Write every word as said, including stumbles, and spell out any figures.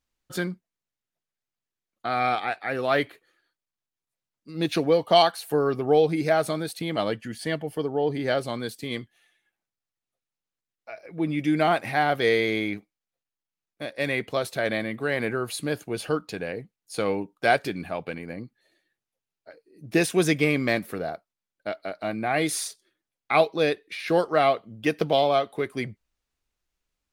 Uh, I, I like Mitchell Wilcox for the role he has on this team. I like Drew Sample for the role he has on this team. Uh, when you do not have a an A plus tight end, and granted, Irv Smith was hurt today, so that didn't help anything. This was a game meant for that. A, a, a nice outlet, short route, get the ball out quickly,